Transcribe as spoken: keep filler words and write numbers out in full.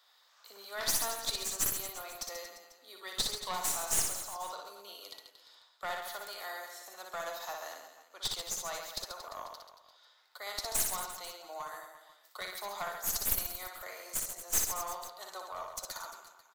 In your Son, Jesus the Anointed, you richly bless us with all that we need, bread from the earth and the bread of heaven, which gives life to the world. Grant us one thing more, grateful hearts to sing your praise in this world and the world to come.